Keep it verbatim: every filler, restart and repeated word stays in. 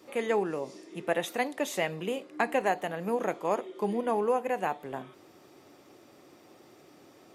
Aquella olor, i per estrany que sembli, ha quedat en el meu record com una olor agradable.